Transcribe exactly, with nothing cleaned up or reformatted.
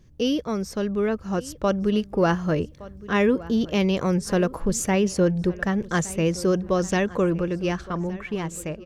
এই অঞ্চলবোৰক হটস্পট বুলি কোৱা হয় আৰু ই এনে অঞ্চলক সূচায় য'ত দোকান আছে য'ত বজাৰ কৰিবলগীয়া সামগ্ৰী আছে।